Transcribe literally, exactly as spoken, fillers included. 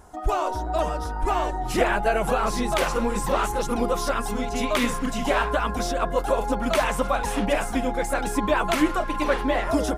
Я даровал жизнь каждому из вас, каждому дав шанс выйти из бытия. Там выше облаков, наблюдая за вами себя, свиню, как сами себя. Вы топите во тьме, куча